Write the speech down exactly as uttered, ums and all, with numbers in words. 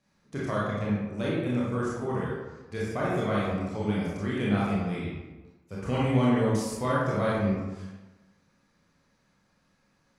to Tarkenton late in the first quarter, despite the Vikings holding a three to nothing lead. The twenty-one-year-old sparked the Vikings